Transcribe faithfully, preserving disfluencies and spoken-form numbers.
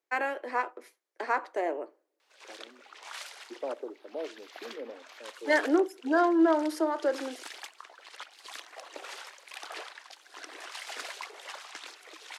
O cara ra- rapta ela. Caramba. E são atores famosos no filme ou não? Não, não, não, não, não são atores muito